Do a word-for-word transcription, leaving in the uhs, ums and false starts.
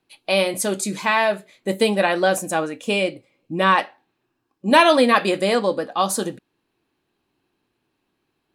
And so to have the thing that I love since I was a kid, not, not only not be available, but also to be